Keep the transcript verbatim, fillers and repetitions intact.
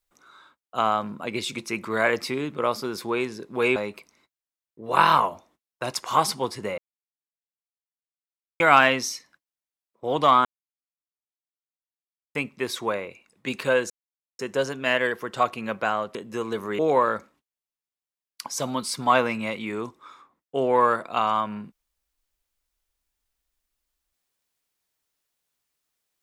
um, I guess you could say gratitude, but also this ways way like, wow, that's possible today. Your eyes, hold on, think this way, because it doesn't matter if we're talking about delivery or someone smiling at you or um